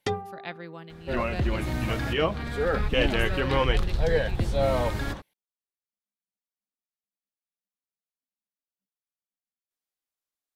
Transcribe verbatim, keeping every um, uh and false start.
for everyone in yoga. Do you want to, do you want to, you know the deal? Sure. Okay, yeah, Derek, so your moment. Okay, so...